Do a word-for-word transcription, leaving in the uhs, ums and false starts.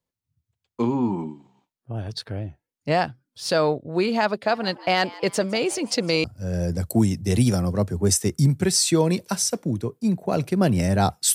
Ooh. Wow, that's great. Yeah. So we have a covenant and it's amazing to me. Eh, da cui derivano proprio queste impressioni, ha saputo in qualche maniera